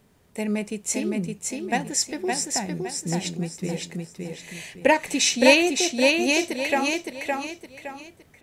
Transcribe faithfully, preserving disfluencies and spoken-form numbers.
der Medizin, der Medizin, weil das Bewusstsein, weil das Bewusstsein nicht mitwirkt. Praktisch jeder, jeder, jeder, jeder, jeder, jeder,